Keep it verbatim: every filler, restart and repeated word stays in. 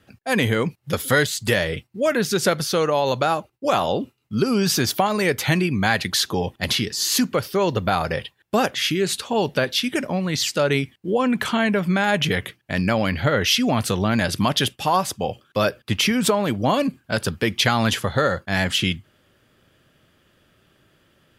Anywho, the first day. What is this episode all about? Well, Luz is finally attending magic school, and she is super thrilled about it. But she is told that she could only study one kind of magic, and knowing her, she wants to learn as much as possible. But to choose only one, that's a big challenge for her, and if she